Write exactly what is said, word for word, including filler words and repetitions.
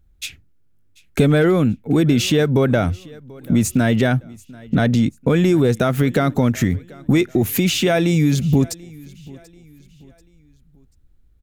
Cameroon, wey dey share border with Niger, na di only West African country wey officially use both